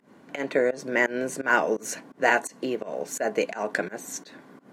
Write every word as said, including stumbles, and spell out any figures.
enters men's mouths. That's evil, said the alchemist.